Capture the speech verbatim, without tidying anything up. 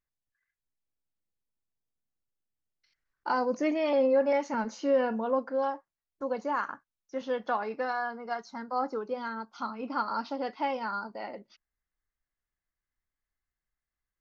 啊，我最近有点想去摩洛哥度个假，就是找一个那个全包酒店啊，躺一躺啊，晒晒太阳啊，在